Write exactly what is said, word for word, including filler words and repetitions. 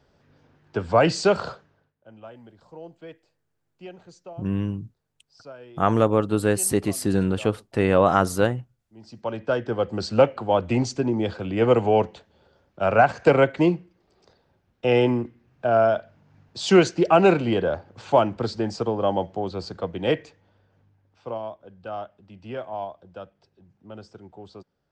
te wysig in lyn met die grondwet teengestaan. Mm. عاملة برضو زي السيتي سيزن شفت وأعزاي munisipaliteite wat misluk waar dienste nie meer gelewer word reg te ruk nie en uh, soos die ander lede van president Cyril Ramaphosa se kabinet vra dat die D A dat minister Nkosi